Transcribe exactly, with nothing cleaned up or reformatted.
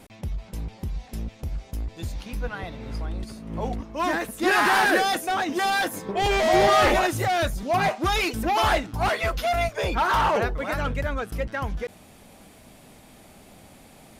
Just keep an eye on his lanes. Oh, oh yes, yes, yes, yes, nice. Yes, oh, yes, yes. What? Wait, what? Are you kidding me? How? Get down, get down, let's get down. Get